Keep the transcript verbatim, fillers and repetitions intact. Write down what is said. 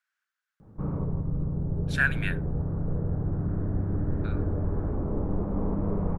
山里面。